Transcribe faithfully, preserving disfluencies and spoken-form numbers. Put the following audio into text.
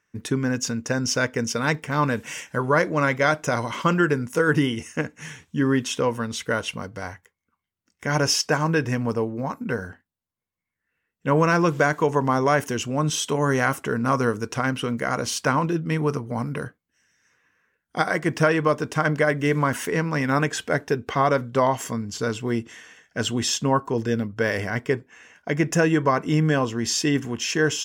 two minutes and ten seconds. And I counted. And right when I got to one hundred thirty, you reached over and scratched my back. God astounded him with a wonder. You know, when I look back over my life, there's one story after another of the times when God astounded me with a wonder. I could tell you about the time God gave my family an unexpected pot of dolphins as we as we snorkeled in a bay. I could I could tell you about emails received which share